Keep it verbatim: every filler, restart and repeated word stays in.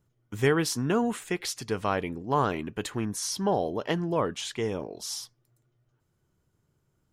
There is no fixed dividing line between small and large scales.